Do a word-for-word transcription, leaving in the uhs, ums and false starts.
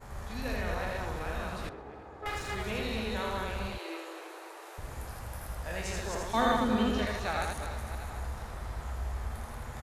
do that in our life, we'll allow them to. Remaining in our way. And they said, for apart from me, check this out.